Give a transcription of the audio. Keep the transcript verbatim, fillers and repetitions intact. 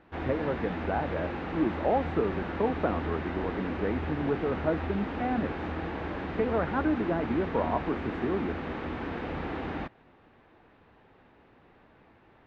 Taylor Gonzaga, who is also the co-founder of the organization with her husband, Tanis. Taylor, how did the idea for Opera Sicilian